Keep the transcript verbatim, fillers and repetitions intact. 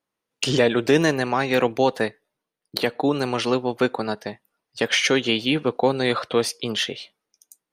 Для людини немає роботи, яку неможливо виконати, якщо її виконує хтось інший.